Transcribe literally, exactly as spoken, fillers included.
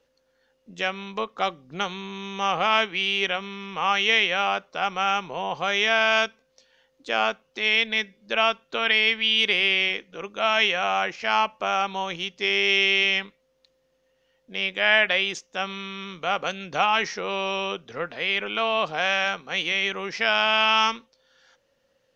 जम्बुकग्नं महावीरं मायया तममोहयत् जाते निद्रात्वरे वीरे दुर्गाया शापमोहिते निगडैस्तं बबन्धाशो दृढैर्लोहमयैरुषा